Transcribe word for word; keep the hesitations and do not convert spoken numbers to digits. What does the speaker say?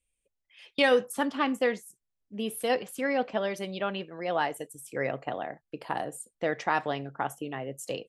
You know, sometimes there's these serial killers and you don't even realize it's a serial killer because they're traveling across the United States.